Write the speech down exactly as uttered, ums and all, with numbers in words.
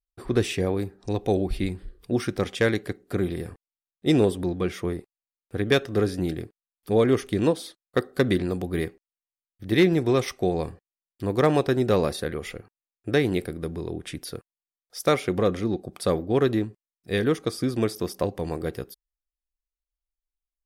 Худощавый, лопоухий, уши торчали, как крылья. И нос был большой. Ребята дразнили. У Алешки нос, как кобель на бугре. В деревне была школа, но грамота не далась Алёше. Да и некогда было учиться. Старший брат жил у купца в городе, и Алешка с измальства стал помогать отцу.